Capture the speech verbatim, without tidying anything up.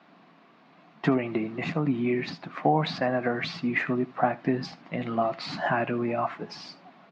During the initial years, the four senators usually practiced in Lott's hideaway office.